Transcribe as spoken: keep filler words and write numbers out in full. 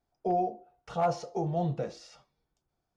Aux Trás-os-Montes.